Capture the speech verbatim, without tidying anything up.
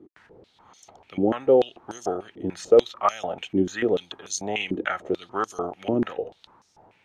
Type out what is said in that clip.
The Wandle River in South Island, New Zealand is named after the River Wandle.